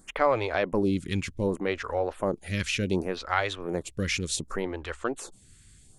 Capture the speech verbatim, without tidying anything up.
Colony, I believe, interposed Major Oliphant, half shutting his eyes with an expression of supreme indifference.